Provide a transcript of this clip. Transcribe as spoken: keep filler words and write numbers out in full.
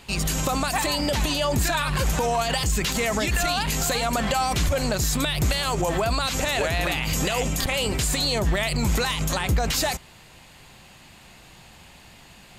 For my team to be on top, boy, that's a guarantee. You know, say I'm a dog putting a smack down, well, where my pedigree? No cane, seeing red and black like a check.